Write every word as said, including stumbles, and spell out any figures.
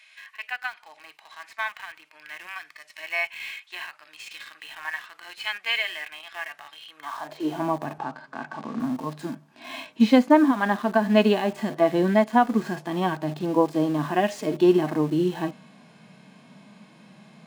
Հայկական կողմի փոխանցման հանդիպումներում ընդգծվել է ԵՀԿ Մինսկի խմբի համանախագահության դերը Լեռնային Ղարաբաղի հիմնախնդրի համապարփակ կարգավորման գործում։ Հիշեցնեմ, համանախագահների այցը տեղի ունեցավ Ռուսաստանի արտաքին գործերի նախարար Սերգեյ Լավրովի հայ